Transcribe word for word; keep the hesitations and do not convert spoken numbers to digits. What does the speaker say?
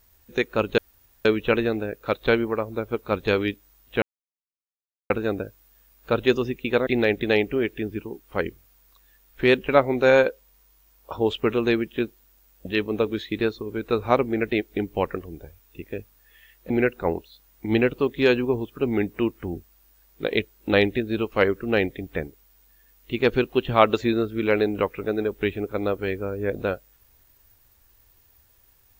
ਤੇ ਕਰਜ਼ਾ ਵੀ ਚੜ੍ਹ ਜਾਂਦਾ ਹੈ, ਖਰਚਾ ਵੀ ਬੜਾ ਹੁੰਦਾ, ਫਿਰ ਕਰਜ਼ਾ ਵੀ ਚੜ੍ਹ ਜਾਂਦਾ ਹੈ। ਕਰਜ਼ੇ ਤੋਂ ਅਸੀਂ ਕੀ ਕਰਾਂਗੇ ninety nine to eighteen zero five. ਫਿਰ ਜਿਹੜਾ ਹੁੰਦਾ ਹੈ ਹੋਸਪਿਟਲ ਦੇ ਵਿੱਚ ਜੇ ਬੰਦਾ ਕੋਈ ਸੀਰੀਅਸ ਹੋਵੇ ਤਾਂ ਹਰ ਮਿੰਟ ਇੰਪੋਰਟੈਂਟ ਹੁੰਦਾ ਹੈ, ਠੀਕ ਹੈ। ਮਿੰਟ ਕਾਊਂਟਸ, ਮਿੰਟ ਤੋਂ ਕੀ ਆ ਜਾਊਗਾ hospital Mintu to nineteen zero five to nineteen ten, ਠੀਕ ਹੈ। ਫਿਰ ਕੁਛ ਹਾਰਡ ਡਿਸੀਜ਼ਨਸ ਵੀ ਲੈਣੇ ਨੇ, ਡਾਕਟਰ ਕਹਿੰਦੇ ਨੇ ਆਪਰੇਸ਼ਨ ਕਰਨਾ ਪਏਗਾ ਜਾਂ ਇੱਦਾਂ